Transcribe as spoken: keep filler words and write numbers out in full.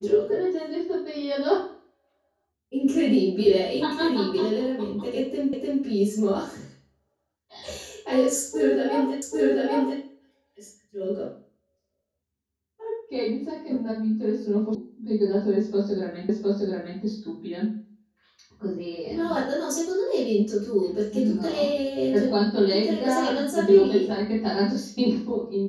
Tutte leggende in 'sto periodo. Incredibile, incredibile veramente, che tem tempismo. Assolutamente, assolutamente questo gioco. Okay, mi sa che non ha vinto nessuno fo perché ho dato risposte veramente risposte veramente stupide. Così Ma guarda, no, secondo me hai vinto tu, perché tutte No, le per cioè, quanto tutte le cose che legga, non potevo sapevi pensare che Taranto sia in fu in